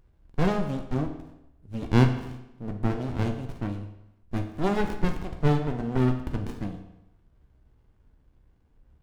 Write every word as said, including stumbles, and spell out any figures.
All the oak, the axe, and the burning ivy tree, they fly across the plain of the north country.